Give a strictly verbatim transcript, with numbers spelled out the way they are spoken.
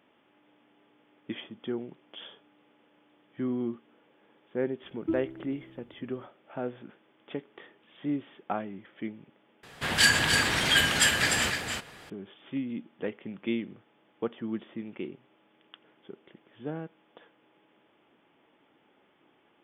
If you don't, you then it's more likely that you don't have checked this eye thing. So see, like in game, what you would see in game. So click that.